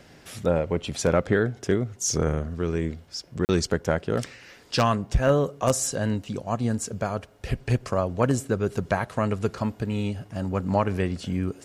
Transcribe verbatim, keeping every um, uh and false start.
the, what you've set up here too. It's uh, really, really spectacular. John, tell us and the audience about Pipra. What is the the background of the company and what motivated you